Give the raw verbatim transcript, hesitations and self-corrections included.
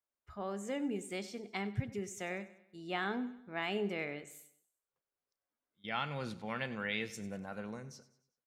Poser, musician, and producer Jan Reinders. Jan was born and raised in the Netherlands